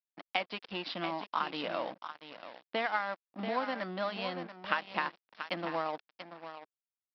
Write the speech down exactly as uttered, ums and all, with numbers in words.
educational, educational audio. audio. There are there more are than a million, than a million podcasts, podcasts in the world. In the world.